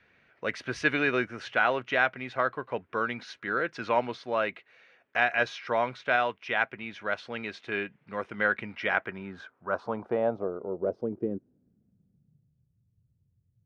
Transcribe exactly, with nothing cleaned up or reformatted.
like specifically like the style of Japanese hardcore called Burning Spirits is almost like a, as strong style Japanese wrestling is to North American Japanese wrestling fans or, or wrestling fans.